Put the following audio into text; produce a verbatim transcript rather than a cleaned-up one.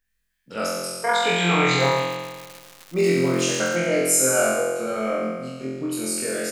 Здравствуйте, друзья.